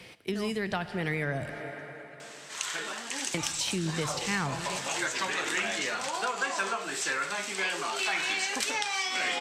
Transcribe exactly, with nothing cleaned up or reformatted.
It was no. either a documentary or a to this town. You got chocolate drink here. No, that's a lovely, Sarah. Thank you very much. Thank you.